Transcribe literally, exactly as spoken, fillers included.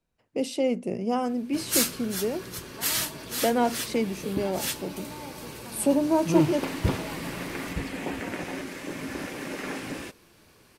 Ve şeydi yani bir şekilde ben artık şey düşünmeye başladım. Sorunlar Hı. çok net